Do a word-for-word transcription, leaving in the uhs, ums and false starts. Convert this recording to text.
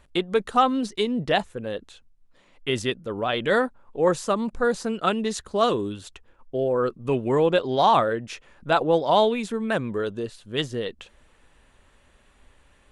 it becomes indefinite. Is it the writer, or some person undisclosed, or the world at large that will always remember this visit?